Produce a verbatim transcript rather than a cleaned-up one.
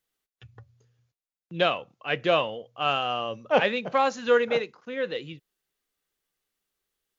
No, I don't. Um, I think Frost has already made it clear that he's